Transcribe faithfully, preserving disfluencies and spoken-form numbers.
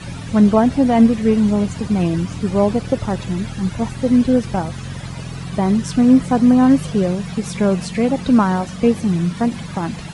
When Blunt had ended reading the list of names, he rolled up the parchment and thrust it into his belt. Then, swinging suddenly on his heel, he strode straight up to Miles, facing him front to front.